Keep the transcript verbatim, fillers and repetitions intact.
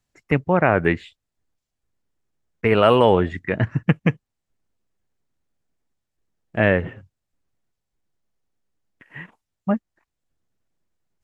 temporadas, pela lógica. É. Mas,